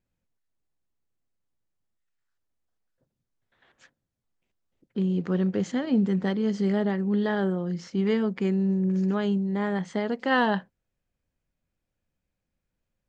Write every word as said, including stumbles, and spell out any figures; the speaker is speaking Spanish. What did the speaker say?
Y por empezar, intentaría llegar a algún lado. Y si veo que no hay nada cerca,